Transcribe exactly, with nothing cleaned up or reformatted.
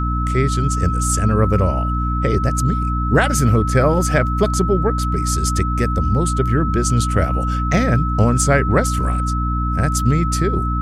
occasions in the center of it all. Hey, that's me. Radisson Hotels have flexible workspaces to get the most of your business travel and on-site restaurants. That's me too.